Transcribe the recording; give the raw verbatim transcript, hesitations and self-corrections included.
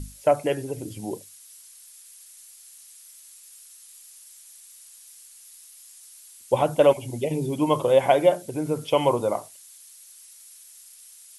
ساعة لعب زيادة في الأسبوع. وحتى لو مش مجهز هدومك ولا أي حاجة، بتنزل تشمر ودلعك.